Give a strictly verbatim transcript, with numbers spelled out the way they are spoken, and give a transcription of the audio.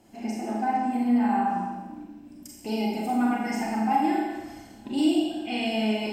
Este local tiene la, que, que forma parte de esta campaña y eh,